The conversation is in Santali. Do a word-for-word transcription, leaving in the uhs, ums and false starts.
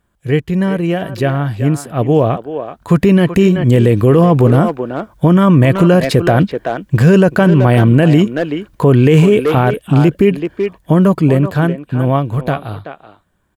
ᱨᱮᱴᱤᱱᱟ ᱨᱮᱭᱟᱜ ᱡᱟᱦᱟᱸ ᱦᱤᱸᱥ ᱟᱵᱚᱣᱟᱜ ᱠᱷᱩᱸᱴᱤᱱᱟᱹᱴᱤ ᱧᱮᱞᱮ ᱜᱚᱲᱚ ᱟᱵᱚᱱᱟ, ᱚᱱᱟ ᱢᱮᱠᱩᱞᱟᱨ ᱪᱮᱛᱟᱱ ᱜᱷᱟᱹᱞ ᱟᱠᱟᱱ ᱢᱟᱭᱟᱢ ᱱᱟᱹᱞᱤ ᱠᱚ ᱞᱮᱦᱮ ᱟᱨ ᱞᱤᱯᱤᱰ ᱚᱰᱚᱠ ᱞᱮᱱᱠᱷᱟᱱ ᱱᱚᱣᱟ ᱜᱷᱚᱴᱟᱜᱼᱟ ᱾